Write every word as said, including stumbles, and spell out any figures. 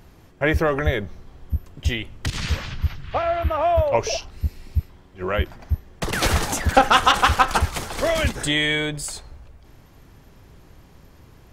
How do you throw a grenade? G. Fire in the hole! Oh, sh. You're right. Throw it! Dudes.